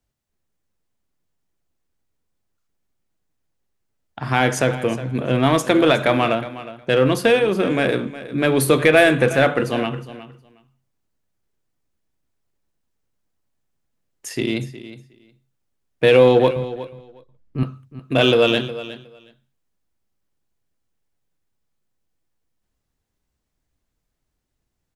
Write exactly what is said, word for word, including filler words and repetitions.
Ajá, exacto. Nada más cambio la cámara. Pero no sé, o sea, me, me gustó que era en tercera persona. Sí. Pero, bu- dale, dale.